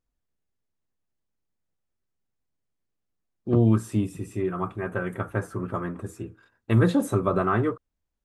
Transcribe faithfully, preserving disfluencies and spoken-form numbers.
Uh, sì, sì, sì, la macchinetta del caffè assolutamente sì. E invece il salvadanaio?